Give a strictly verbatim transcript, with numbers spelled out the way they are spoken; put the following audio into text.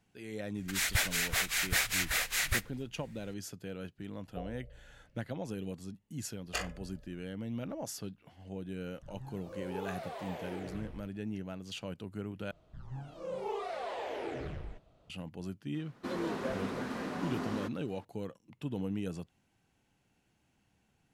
Ennyit biztos nem volt egy két. Egyébként a csapdára visszatérve egy pillanatra még, nekem azért volt az egy iszonyatosan pozitív élmény, mert nem az, hogy, hogy akkor oké, okay, ugye lehetett interjúzni, mert ugye nyilván ez a sajtókör után pozitív. Úgy jöttem, hogy na jó, akkor tudom, hogy mi az a